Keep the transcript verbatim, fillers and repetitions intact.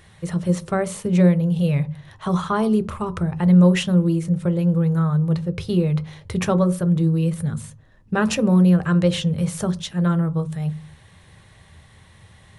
of his first sojourning here, how highly proper an emotional reason for lingering on would have appeared to troublesome dubiousness. Matrimonial ambition is such an honourable thing.